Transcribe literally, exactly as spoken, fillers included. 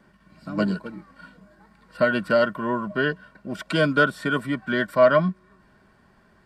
Budget साढ़े चार करोड़ रुपए। उसके अंदर सिर्फ ये प्लेटफार्म